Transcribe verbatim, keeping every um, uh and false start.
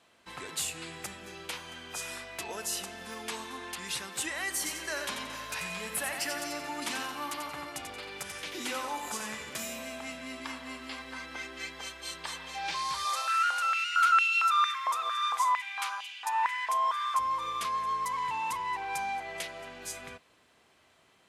远去，多情的我遇上绝情的你，黑夜再长也不要有回忆。